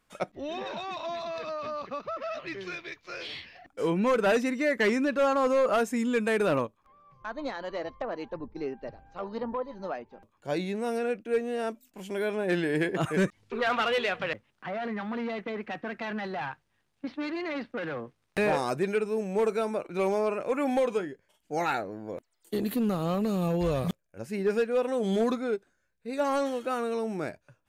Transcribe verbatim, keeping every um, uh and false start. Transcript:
ഓ ഉമ്മ അത് ശരിക്കും കയ്യിൽ നിന്നിട്ടതാണോ അതോ ആ സീനിൽ ഉണ്ടായിരുന്നാണോ? അത് ഞാനൊരു ഇരട്ട വരയിട്ട ബുക്കിൽ എഴുതി തരാം, സൗകര്യം പോലെ ഇരുന്ന് വായിച്ചോ. കയ്യിൽ നിന്ന് അങ്ങനെ ഇട്ട് കഴിഞ്ഞാൽ ഞാൻ പ്രശ്നക്കാരനായില്ലേ? ഞാൻ പറഞ്ഞില്ലേ അപ്പോഴേ അയാൾ നമ്മൾ വിചാരിച്ച കച്ചറക്കാരനല്ല. അതിന്റെ അടുത്ത് ഉമ്മ കൊടുക്കാൻ പറഞ്ഞ ഒരു ഉമ്മ കൊടുത്തേക്ക് പോണാ. എനിക്ക് നാണാവുക. എടാ സീരിയസ് ആയിട്ട് പറഞ്ഞ ഉമ്മ കൊടുക്ക്. ഈ കാണുക കാണുകള ഉമ്മ